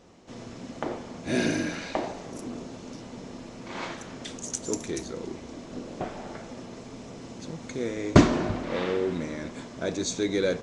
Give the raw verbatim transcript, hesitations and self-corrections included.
It's okay, Zoe. It's okay. Oh man, I just figured I'd